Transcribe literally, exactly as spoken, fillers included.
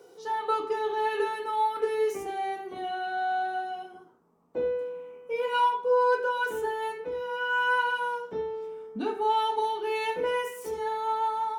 J'invoquerai le nom du Seigneur. Il en coûte au Seigneur de voir mourir les siens.